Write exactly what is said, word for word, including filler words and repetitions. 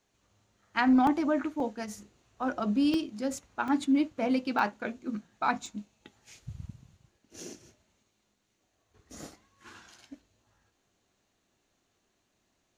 I am not able to focus. और अभी just पाँच मिनट पहले की बात करती हूँ, पाँच मिनट।